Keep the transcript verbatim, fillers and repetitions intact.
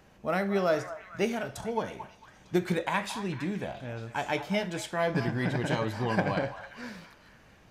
when I realized they had a toy that could actually do that. Yeah, I, I can't describe the degree to which I was blown away.